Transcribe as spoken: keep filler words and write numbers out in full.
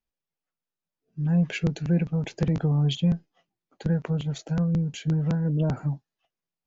"Najprzód wyrwał cztery gwoździe, które pozostały utrzymywały blachę."